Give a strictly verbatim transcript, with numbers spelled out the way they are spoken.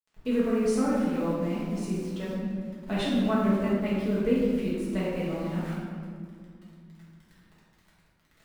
If everybody's sorry for you, old man, mused Jim. I shouldn't wonder if that'd make you a big if you'd stayed there long enough.